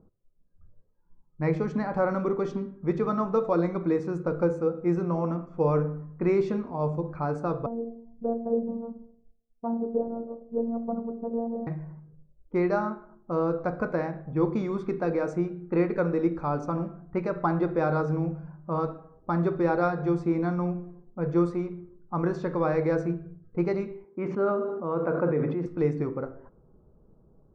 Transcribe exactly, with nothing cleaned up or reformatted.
next question है अठारह number question, which one of the following places तखत is known for creation of Khalsa केड़ा तखत है जो कि यूज़ किया गया सी क्रिएट करने के लिए खालसा नूं, ठीक है, पंज प्याराज नूं पंज प्यारा जो सी इन्हां नूं जो सी अमृत छकवाया गया सी, ठीक है जी, इस तखत दे विच इस प्लेस के उपर